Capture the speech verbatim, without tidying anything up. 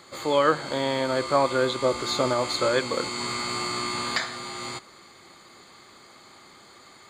floor, and I apologize about the sun outside, but